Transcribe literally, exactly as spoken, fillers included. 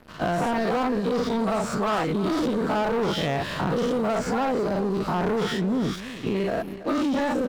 Самое главное, душу у вас хвалит, душа хорошая, а душа у вас хвалит, это будет хороший муж. И это очень часто